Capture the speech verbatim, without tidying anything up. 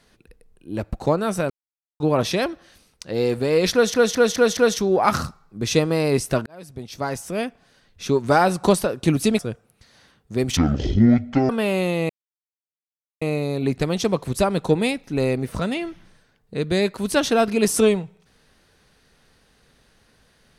לפקונה, זה סגור על השם, ויש לו, יש לו, יש לו, יש לו, יש לו, שהוא אח בשם סטרגיוס, בן שבע עשרה, ואז קוסטה, כאילו צימיק, והם שלחו אותם להתאמן שם בקבוצה המקומית למבחנים, בקבוצה של עד גיל עשרים.